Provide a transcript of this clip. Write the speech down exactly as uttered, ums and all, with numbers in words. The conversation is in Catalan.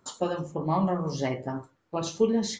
Es poden formar una roseta. Les fulles